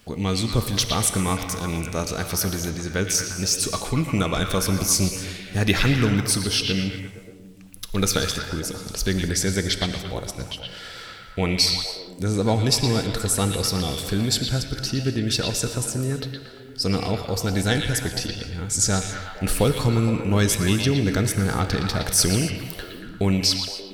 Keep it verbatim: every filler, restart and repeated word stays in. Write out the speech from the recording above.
Immer super viel Spaß gemacht, ähm, da einfach so diese, diese Welt nicht zu erkunden, aber einfach so ein bisschen ja, die Handlung mitzubestimmen. Und das war echt eine coole Sache. Deswegen bin ich sehr, sehr gespannt auf Bordersnatch. Und das ist aber auch nicht nur interessant aus so einer filmischen Perspektive, die mich ja auch sehr fasziniert, sondern auch aus einer Designperspektive. Ja. Es ist ja ein vollkommen neues Medium, eine ganz neue Art der Interaktion. Und